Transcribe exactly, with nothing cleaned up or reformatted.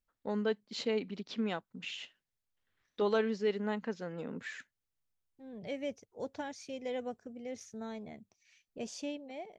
Onda şey birikim yapmış. Dolar üzerinden kazanıyormuş. Hmm, evet, o tarz şeylere bakabilirsin aynen. Ya şey mi?